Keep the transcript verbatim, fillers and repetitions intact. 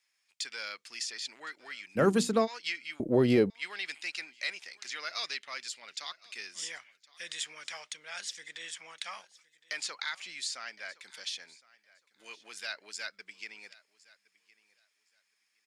to the police station, were, were you nervous at all? You, you were you? You weren't even thinking anything because you're like, oh, they probably just want to talk because. Yeah, they just want to talk to me. I just figured they just want to talk. And so after you signed that confession, was that was that the beginning of?